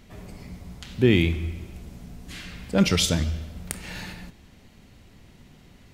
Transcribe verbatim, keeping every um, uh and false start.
B. It's interesting.